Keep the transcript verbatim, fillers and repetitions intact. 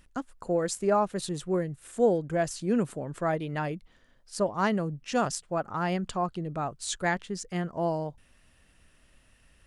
Of course, the officers were in full dress uniform Friday night, so I know just what I am talking about, scratches and all.